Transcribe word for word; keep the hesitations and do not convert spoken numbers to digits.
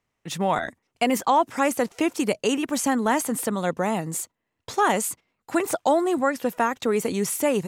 more. And is all priced at fifty to eighty percent less than similar brands. Plus, Quince only works with factories that use safe,